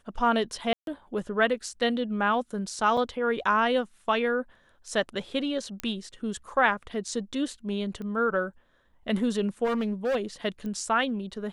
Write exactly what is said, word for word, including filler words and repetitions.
Upon its head, with red extended mouth and solitary eye of fire, sat the hideous beast whose craft had seduced me into murder, and whose informing voice had consigned me to the